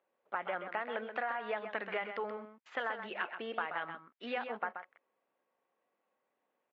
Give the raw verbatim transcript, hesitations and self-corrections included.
Padamkan lentera yang tergantung selagi api padam. Ia umpat.